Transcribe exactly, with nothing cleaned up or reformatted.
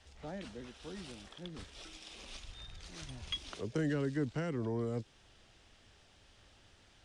I had a bigger freeze on too. I think got a good pattern on it. I